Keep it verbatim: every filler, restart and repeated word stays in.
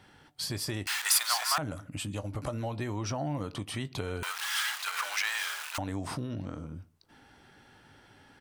C'est, c'est, et c'est normal. Je veux dire, on peut pas demander aux gens euh, tout de suite euh, de plonger euh, dans les hauts fonds. Euh,